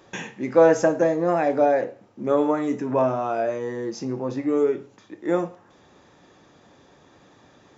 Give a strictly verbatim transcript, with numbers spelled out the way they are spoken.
because sometimes you know I got no money to buy Singapore cigarette, you know.